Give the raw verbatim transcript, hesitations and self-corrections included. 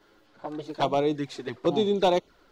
কম বেশি খাবারই দেখছি, প্রতিদিন তার